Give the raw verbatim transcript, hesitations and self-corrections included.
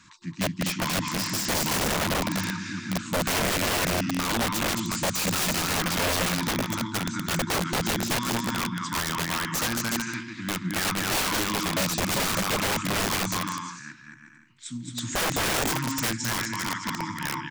die, die, die Schweiz ist so zu, zu